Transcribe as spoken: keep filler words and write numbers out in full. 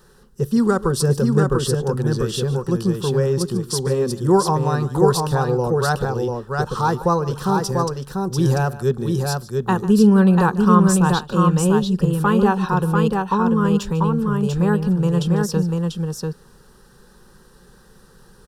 If you represent if you a membership represent organization, a membership looking for ways looking to expand your online course your catalog online rapidly, catalog rapidly with high-quality content, high content, we have good news. We have good news. At leading learning dot com slash A M A, you can find out how to make online training from the American Management Association.